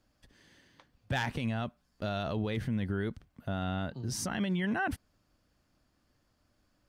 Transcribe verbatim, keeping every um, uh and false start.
backing up uh, away from the group. Uh, mm. Simon, you're not